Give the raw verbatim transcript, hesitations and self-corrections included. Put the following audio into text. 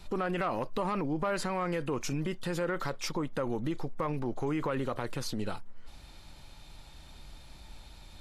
뿐 아니라 어떠한 우발 상황에도 준비태세를 갖추고 있다고 미 국방부 고위 관리가 밝혔습니다.